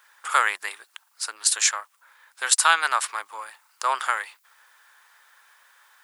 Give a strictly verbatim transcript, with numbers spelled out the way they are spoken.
Hurry, David, said Mister Sharp. There's time enough, my boy. Don't hurry.